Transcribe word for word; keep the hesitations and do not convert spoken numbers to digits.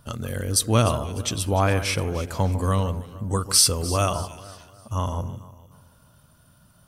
on there as well, which is why a show like Homegrown works so well. Um,